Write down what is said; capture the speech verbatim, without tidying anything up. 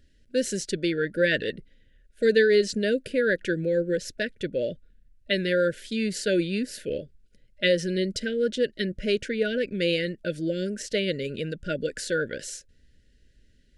This is to be regretted, for there is no character more respectable, and there are few so useful, as an intelligent and patriotic man of long standing in the public service.